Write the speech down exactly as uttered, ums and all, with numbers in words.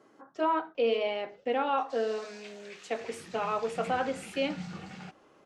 Esatto, e però, uhm, c'è questa questa Sadessi